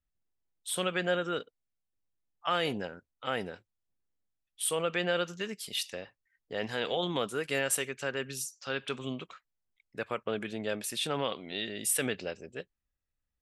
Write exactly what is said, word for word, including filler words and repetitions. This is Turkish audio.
Sonra beni aradı. Aynen, aynen. Sonra beni aradı dedi ki işte yani hani olmadı. Genel sekreterle biz talepte bulunduk. Departmana birinin gelmesi için ama e, istemediler dedi.